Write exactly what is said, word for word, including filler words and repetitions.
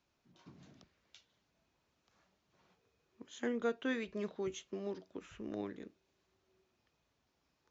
жаль готовить не хочет мурку смолин